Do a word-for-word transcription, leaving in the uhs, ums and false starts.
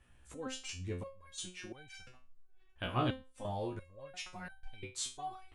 forced to give up my situation. Have I been followed and watched by a paid spy?